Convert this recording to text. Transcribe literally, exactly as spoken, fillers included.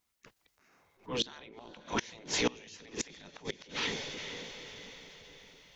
Usare in modo coscienzioso i servizi gratuiti.